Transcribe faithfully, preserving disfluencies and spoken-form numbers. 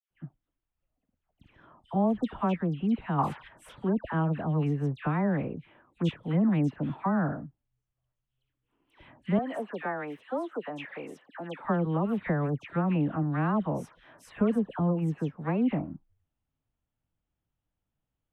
All the positive details slip out of Eloise's diary, which Lynn reads in horror. Then, as the diary fills with entries and the card love affair with Drummy unravels, so does Eloise's writing.